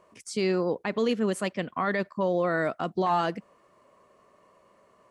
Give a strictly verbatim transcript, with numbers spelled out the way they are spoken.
to, I believe it was like an article or a blog